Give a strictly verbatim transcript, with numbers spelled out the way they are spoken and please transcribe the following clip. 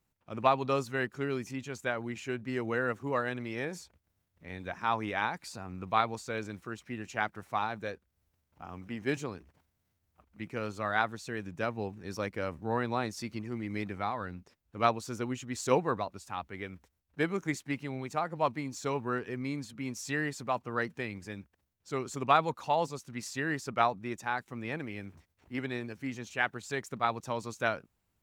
Uh, the Bible does very clearly teach us that we should be aware of who our enemy is and uh, how he acts. Um, the Bible says in First Peter chapter five that um, be vigilant, because our adversary, the devil, is like a roaring lion seeking whom he may devour. And the Bible says that we should be sober about this topic. And biblically speaking, when we talk about being sober, it means being serious about the right things. And so, so the Bible calls us to be serious about the attack from the enemy. And even in Ephesians chapter six, the Bible tells us that